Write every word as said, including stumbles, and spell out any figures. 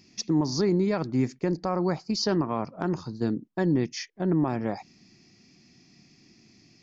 Meẓẓiyen i aɣ-d-yefkan tarwiḥt-is ad nɣer, ad nexdem, ad nečč, ad nmerreḥ.